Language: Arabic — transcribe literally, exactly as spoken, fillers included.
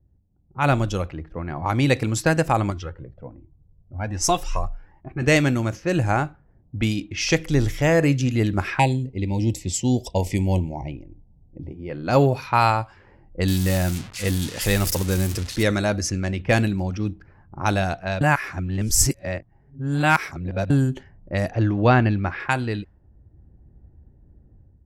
على متجرك الإلكتروني أو عميلك المستهدف على متجرك الإلكتروني. وهذه صفحة احنا دائما نمثلها بالشكل الخارجي للمحل اللي موجود في سوق أو في مول معين، اللي هي اللوحة ال خلينا نفترض ان انت بتبيع ملابس المانيكان الموجود على لحم لمس لحم لباب الوان المحل